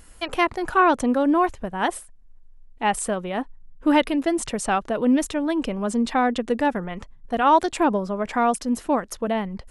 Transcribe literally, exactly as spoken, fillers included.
Can't Captain Carleton go north with us?" asked Sylvia, who had convinced herself that when Mister Lincoln was in charge of the government, that all the troubles over Charleston's forts would end.